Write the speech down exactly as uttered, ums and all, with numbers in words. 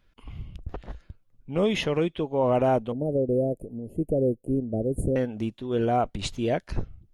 Noiz oroituko gara domadoreak musikarekin baretzen dituela piztiak?